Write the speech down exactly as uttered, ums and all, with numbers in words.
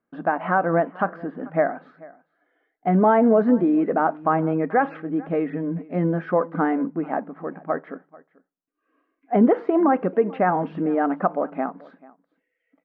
about how to rent tuxes in Paris. And mine was indeed about finding a dress for the occasion in the short time we had before departure. And this seemed like a big challenge to me on a couple of counts.